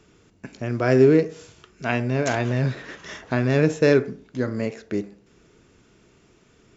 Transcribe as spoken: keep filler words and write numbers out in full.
And by the way, I never I never I never sell your max payne.